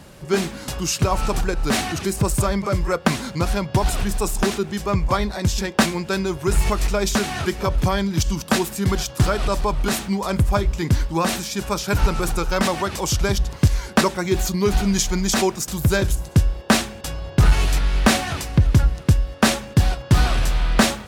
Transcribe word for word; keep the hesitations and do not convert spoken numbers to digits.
Wenn du Schlaftablette, du stehst fast ein beim Rappen. Nach einem Box fließt das Rote wie beim Wein einschenken. Und deine Wrist-Vergleiche, dicker peinlich. Du strohst hier mit Streit, aber bist nur ein Feigling. Du hast dich hier verschätzt, dein bester Reimer wack aus schlecht. Locker hier zu null, find ich, wenn nicht, votest du selbst.